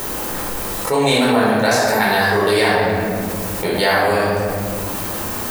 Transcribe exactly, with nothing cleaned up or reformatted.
พรุ่งนี้มันวันราชการนะรู้หรือยังหยุดยาวด้วย